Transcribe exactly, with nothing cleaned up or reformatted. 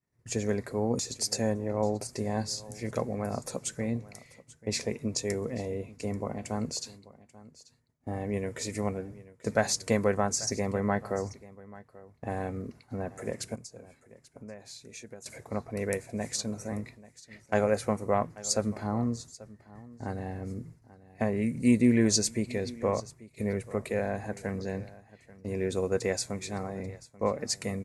which is really cool. It's just to turn your old D S, if you've got one without a top screen, basically into a Game Boy Advanced. Um, you know, because if you wanted the best Game Boy Advance is the Game Boy Micro, um, and they're pretty expensive. And this, you should be able to pick one up on eBay for next to nothing. I got this one for about seven pounds, and um, uh, you, you do lose the speakers, but you can always plug your headphones in, and you lose all the D S functionality. But it's again